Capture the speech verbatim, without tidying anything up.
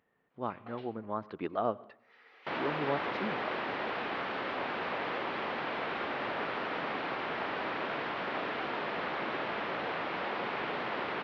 Why, no woman wants to be loved. She only wants to be loved.